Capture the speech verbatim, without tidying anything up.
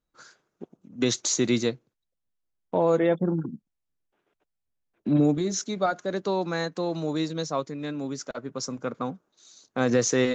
Best series है। और या फिर मूवीज की बात करें तो मैं तो मूवीज में साउथ इंडियन मूवीज काफी पसंद करता हूँ। अ, जैसे